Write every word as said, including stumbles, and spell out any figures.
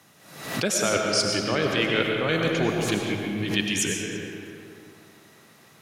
Deshalb müssen wir neue Wege, neue Methoden finden, wie wir diese